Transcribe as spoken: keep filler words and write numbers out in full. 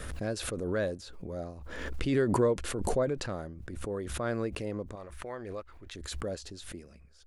As for the Reds, well, Peter groped for quite a time before he finally came upon a formula which expressed his feelings.